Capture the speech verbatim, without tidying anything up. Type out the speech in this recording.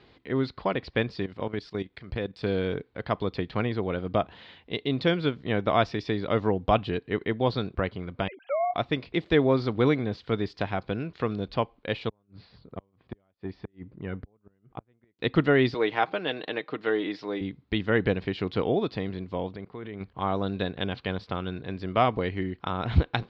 it was quite expensive, obviously, compared to a couple of T twenties or whatever. But in terms of, you know, the I C C's overall budget, it, it wasn't breaking the bank. I think if there was a willingness for this to happen from the top echelons of the I C C, you know, boardroom, I think it could very easily happen, and, and it could very easily be very beneficial to all the teams involved, including Ireland and, and Afghanistan and, and Zimbabwe, who uh, at,